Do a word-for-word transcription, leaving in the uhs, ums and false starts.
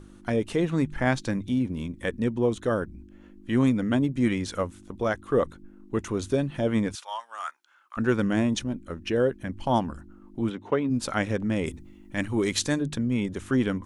I occasionally passed an evening at Niblo's garden, viewing the many beauties of the Black Crook, which was then having its long run, under the management of Jarrett and Palmer, whose acquaintance I had made, and who extended to me the freedom